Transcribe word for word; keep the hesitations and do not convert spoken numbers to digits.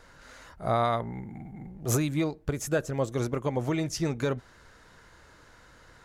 заявил председатель Мосгорисполкома Валентин Горбачев.